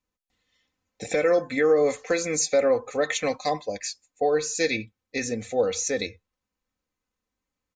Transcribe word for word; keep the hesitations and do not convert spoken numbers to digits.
The Federal Bureau of Prisons Federal Correctional Complex, Forest City, is in Forest City.